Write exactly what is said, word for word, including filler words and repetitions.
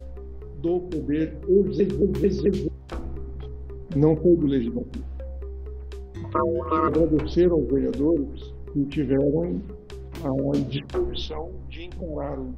do poder executivo, não foi do legislativo. Agradecer aos vereadores que tiveram a disposição de encarar o